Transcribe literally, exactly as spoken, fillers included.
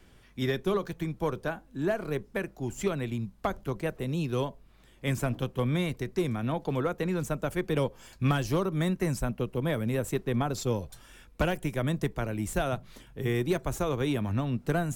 y de todo lo que esto importa, la repercusión, el impacto que ha tenido en Santo Tomé este tema, ¿no? Como lo ha tenido en Santa Fe, pero mayormente en Santo Tomé, Avenida siete de marzo prácticamente paralizada. Eh, días pasados veíamos, ¿no? Un tránsito